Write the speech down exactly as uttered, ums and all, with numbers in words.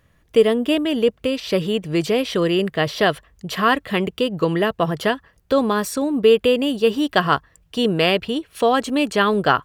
तिरंगे में लिपटे शहीद विजय शोरेन का शव झारखंड के गुमला पहुंचा तो मासूम बेटे ने यही कहा कि मैं भी फौज में जाऊंगा।